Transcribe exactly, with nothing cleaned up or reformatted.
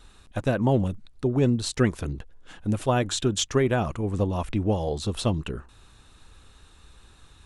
At that moment the wind strengthened, and the flag stood straight out over the lofty walls of Sumter.